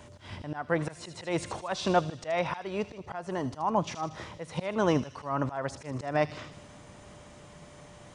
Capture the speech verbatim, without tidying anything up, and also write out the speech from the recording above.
And that brings us to today's question of the day. How do you think President Donald Trump is handling the coronavirus pandemic?